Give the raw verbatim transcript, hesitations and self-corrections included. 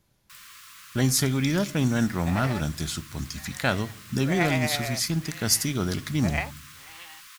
La inseguridad reinó en Roma durante su pontificado debido al insuficiente castigo del crimen.